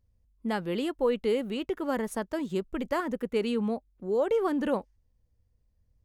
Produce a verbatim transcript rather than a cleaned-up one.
நான் வெளிய போயிட்டு வீட்டுக்கு வர்ற சத்தம் எப்படித்தான் அதுக்கு தெரியுமோ, ஓடி வந்துரும்.